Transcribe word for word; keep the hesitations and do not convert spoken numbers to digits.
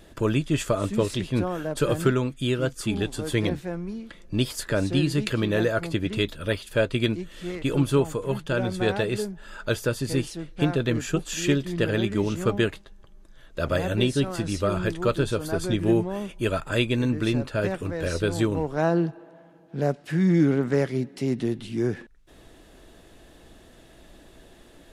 politisch Verantwortlichen zur Erfüllung ihrer Ziele zu zwingen. Nichts kann diese kriminelle Aktivität rechtfertigen, die umso verurteilenswerter ist, als dass sie sich hinter dem Schutzschild der Religion verbirgt. Dabei erniedrigt sie die Wahrheit Gottes auf das Niveau ihrer eigenen Blindheit und Perversion. La pure vérité de Dieu.